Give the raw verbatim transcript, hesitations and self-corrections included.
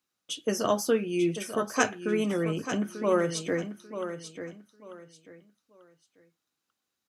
is also used for cut greenery and floristry.